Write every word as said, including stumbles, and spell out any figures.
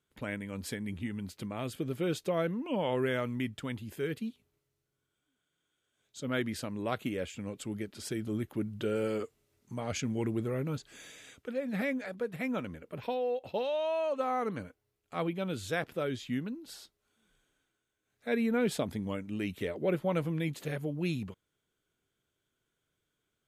planning on sending humans to Mars for the first time oh, around mid twenty thirty. So maybe some lucky astronauts will get to see the liquid uh, Martian water with their own eyes. But then hang, but hang on a minute. But hold, hold on a minute. Are we going to zap those humans? How do you know something won't leak out? What if one of them needs to have a wee?